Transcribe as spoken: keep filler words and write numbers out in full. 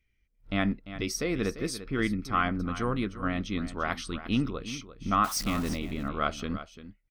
And they say that at this period in time, the majority of the Varangians were actually English, not Scandinavian or Russian.